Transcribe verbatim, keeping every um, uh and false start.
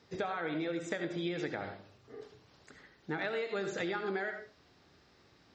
diary nearly seventy years ago. Now, Eliot was a young American